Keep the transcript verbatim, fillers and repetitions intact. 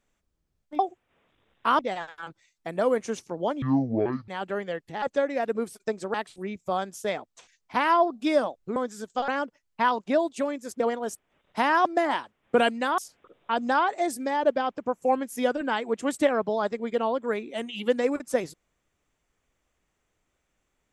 I'm down and no interest for one year. Right. Now during their tab thirty, I had to move some things around. Refund sale. Hal Gill, who joins us at round. Hal Gill joins us, no analyst. How mad? But I'm not. I'm not as mad about the performance the other night, which was terrible. I think we can all agree, and even they would say so.